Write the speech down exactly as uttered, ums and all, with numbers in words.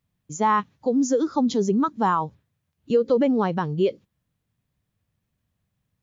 ra, cũng giữ không cho dính mắc vào yếu tố bên ngoài bảng điện.